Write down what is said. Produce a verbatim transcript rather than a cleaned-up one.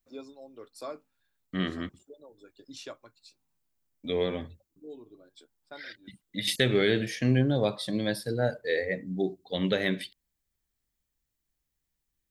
yazın on dört saat. Hı hı. Ne olacak ya iş yapmak için? Doğru. Bu olurdu bence. Sen ne diyorsun? İşte böyle düşündüğünde bak şimdi mesela e, bu konuda hemfikir